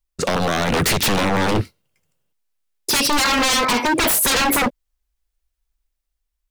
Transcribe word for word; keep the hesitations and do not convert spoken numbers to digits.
online or teaching online? Teaching online, I think that's students